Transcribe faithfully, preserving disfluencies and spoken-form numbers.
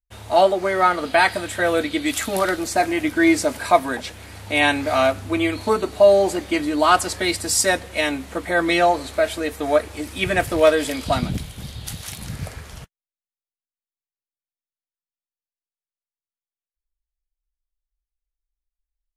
all the way around to the back of the trailer to give you two hundred seventy degrees of coverage. And uh, when you include the poles, it gives you lots of space to sit and prepare meals, especially if the even if the weather's inclement.